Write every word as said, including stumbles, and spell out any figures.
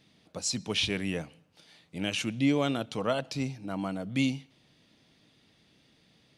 pasipo sheria. Inashuhudiwa na Torati na manabii